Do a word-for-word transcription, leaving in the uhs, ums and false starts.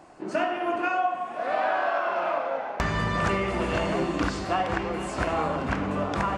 Seid ihr gut drauf? Ja!